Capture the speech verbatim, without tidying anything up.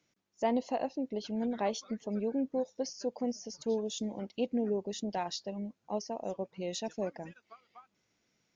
Seine Veröffentlichungen reichten vom Jugendbuch bis zu kunsthistorischen und ethnologischen Darstellungen außereuropäischer Völker.